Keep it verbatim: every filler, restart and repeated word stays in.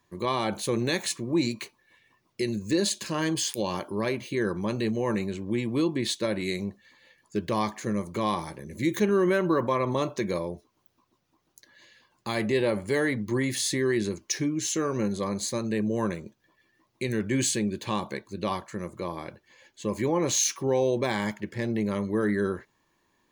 of God. So next week, in this time slot right here, Monday mornings, we will be studying the doctrine of God. And if you can remember, about a month ago, I did a very brief series of two sermons on Sunday morning introducing the topic, the doctrine of God. So if you want to scroll back, depending on where you're